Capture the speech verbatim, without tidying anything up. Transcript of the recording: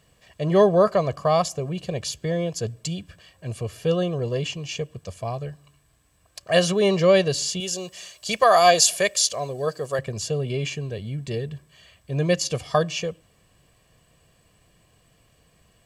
and your work on the cross that we can experience a deep and fulfilling relationship with the Father. As we enjoy this season, keep our eyes fixed on the work of reconciliation that you did in the midst of hardship,